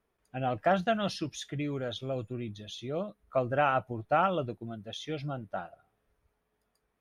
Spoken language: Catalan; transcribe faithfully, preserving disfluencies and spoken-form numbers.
En el cas de no subscriure's l'autorització, caldrà aportar la documentació esmentada.